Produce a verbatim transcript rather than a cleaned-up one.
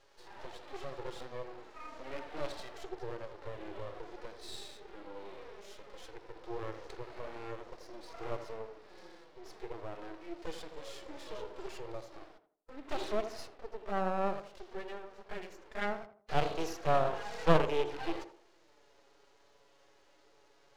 Początek naszego umiejętności przygotowania do paliwa, bo widać, że też repertuar kampanii ewakuacyjnej sytuacją inspirowany i też jakoś myślę, że poruszył nas. Mi też bardzo się podoba szczególnie wokalistka, artysta w formie